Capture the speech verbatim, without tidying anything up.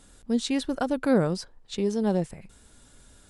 When she is with other girls, she is another thing.